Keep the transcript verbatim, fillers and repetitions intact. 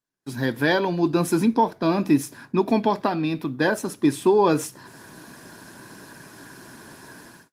revelam mudanças importantes no comportamento dessas pessoas